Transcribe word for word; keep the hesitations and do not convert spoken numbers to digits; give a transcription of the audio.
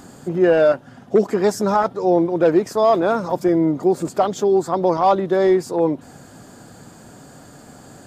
hier hochgerissen hat und unterwegs war, ne? Auf den großen Stuntshows, Hamburg Harley Days und